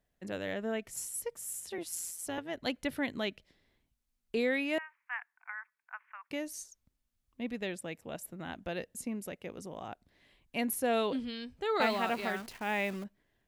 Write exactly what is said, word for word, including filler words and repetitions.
are there? They're like six or seven, like different like areas that are a focus. Maybe there's like less than that, but it seems like it was a lot. And so mm-hmm. there were I a lot, had a yeah. hard time